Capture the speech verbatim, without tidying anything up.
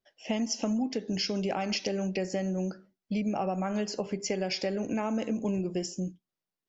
Fans vermuteten schon die Einstellung der Sendung, blieben aber mangels offizieller Stellungnahme im Ungewissen.